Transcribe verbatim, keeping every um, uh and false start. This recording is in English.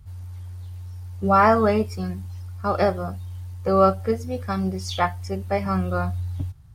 While waiting, however, the workers become distracted by hunger.